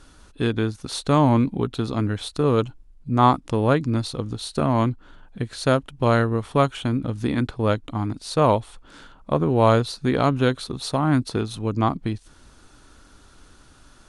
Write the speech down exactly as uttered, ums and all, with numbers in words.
It is the stone which is understood, not the likeness of the stone, except by a reflection of the intellect on itself. Otherwise, the objects of sciences would not be